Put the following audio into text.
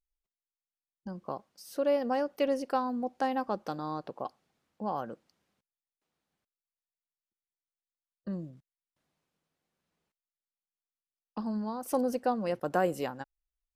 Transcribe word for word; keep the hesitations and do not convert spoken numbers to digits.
なんか、それ迷ってる時間もったいなかったなとかはある。うん。あ、ほんまその時間もやっぱ大事やな。